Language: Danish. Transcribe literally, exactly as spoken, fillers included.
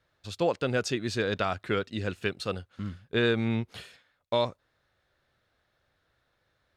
så stort, den her tv-serie, der er kørt i halvfemserne. Mm. Øhm, og